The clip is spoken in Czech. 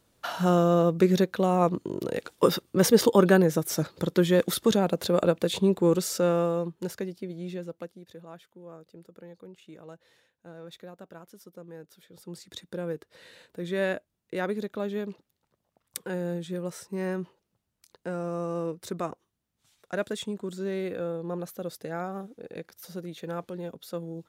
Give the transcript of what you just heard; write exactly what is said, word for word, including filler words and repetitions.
bych řekla ve smyslu organizace, protože uspořádat třeba adaptační kurz, dneska děti vidí, že zaplatí přihlášku a tím to pro ně končí, ale veškerá ta práce, co tam je, co všechno se musí připravit. Takže já bych řekla, že, že vlastně třeba adaptační kurzy mám na starost já, jak co se týče náplně, obsahu,